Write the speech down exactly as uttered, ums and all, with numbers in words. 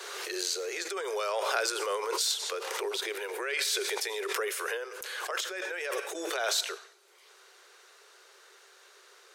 is uh, he's doing well, has his moments, but the Lord's given him grace, so continue to pray for him. Aren't you glad to know you have a cool pastor?